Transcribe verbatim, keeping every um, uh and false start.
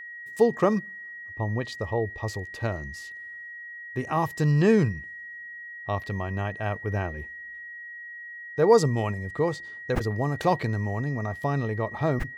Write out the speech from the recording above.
fulcrum upon which the whole puzzle turns. The afternoon after my night out with Ali. There was a morning, of course. There was a one o'clock in the morning when I finally got home,